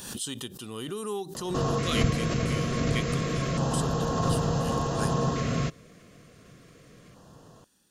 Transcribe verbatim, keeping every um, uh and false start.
についてっていうのはいろいろ興味深い研究結果がされてるんですよね。はい。